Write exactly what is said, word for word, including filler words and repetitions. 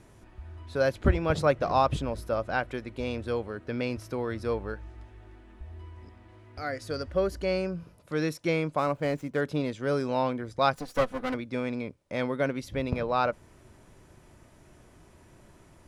So that's pretty much like the optional stuff after the game's over, the main story's over. Alright, so the post-game for this game, Final Fantasy thirteen, is really long. There's lots of stuff we're going to be doing, and we're going to be spending a lot of